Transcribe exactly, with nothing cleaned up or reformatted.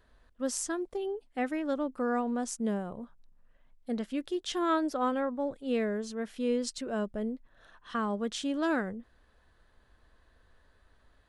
It was something every little girl must know, and if Yuki-chan's honorable ears refused to open, how would she learn?